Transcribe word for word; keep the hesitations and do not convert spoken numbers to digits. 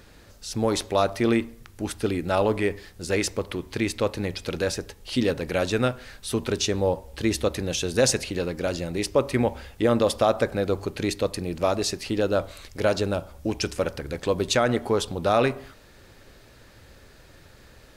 smo isplatili, pustili naloge za isplatu tristo četrdeset hiljada građana, sutra ćemo tristo šezdeset hiljada građana da isplatimo i onda ostatak negde oko tristo dvadeset hiljada građana u četvrtak. Dakle, obećanje koje smo dali